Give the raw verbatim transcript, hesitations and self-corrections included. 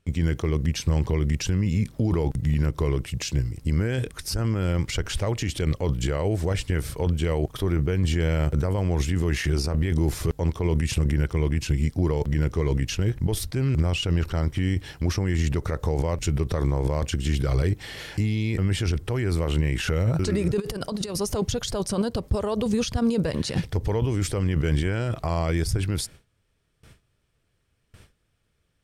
ginekologiczno-onkologicznymi i uroginekologicznymi. I my chcemy przekształcić ten oddział właśnie w oddział, który będzie dawał możliwość zabiegów onkologiczno-ginekologicznych i uroginekologicznych, bo z tym nasze mieszkanki muszą jeździć do Krakowa, czy do Tarnowa, czy gdzieś dalej. I myślę, że to jest ważniejsze. Czyli gdyby ten oddział został przekształcony, to porodów już tam nie będzie. To porodów już tam nie będzie, a jesteśmy w